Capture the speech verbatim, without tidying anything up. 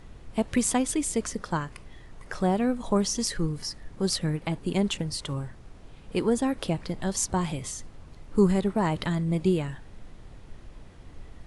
At precisely six o'clock, the clatter of horses' hoofs was heard at the entrance door. It was our captain of Spahis, who had arrived on Medea.